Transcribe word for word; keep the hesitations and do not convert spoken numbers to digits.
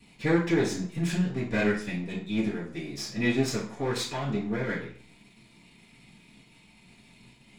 Character is an infinitely better thing than either of these, and it is of corresponding rarity.